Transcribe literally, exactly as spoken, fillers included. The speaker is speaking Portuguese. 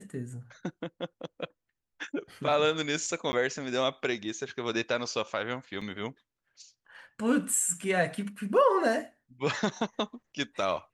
certeza. Falando nisso, essa conversa me deu uma preguiça. Acho que eu vou deitar no sofá e ver um filme, viu? Putz, que, é, que, que bom, né? Que tal?